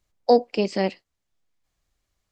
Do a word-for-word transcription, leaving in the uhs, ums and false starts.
Okay sir.